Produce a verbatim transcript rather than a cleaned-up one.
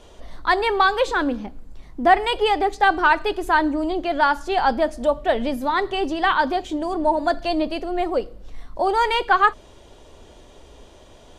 अन्य मांगे शामिल है। धरने की अध्यक्षता भारतीय किसान यूनियन के राष्ट्रीय अध्यक्ष डॉक्टर रिजवान के जिला अध्यक्ष नूर मोहम्मद के नेतृत्व में हुई। उन्होंने कहा